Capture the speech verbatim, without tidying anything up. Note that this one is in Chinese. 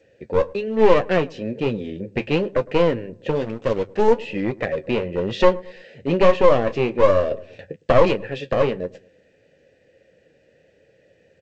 美国音乐爱情电影 Begin Again 中文名叫做歌曲改变人生。应该说啊，这个导演他是导演的